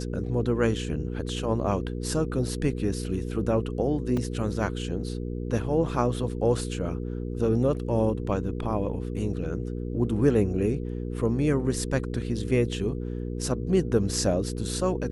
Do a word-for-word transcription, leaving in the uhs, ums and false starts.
tact and moderation had shone out so conspicuously throughout all these transactions, the whole House of Austria, though not awed by the power of England, would willingly, from mere respect to his virtue, submit themselves to so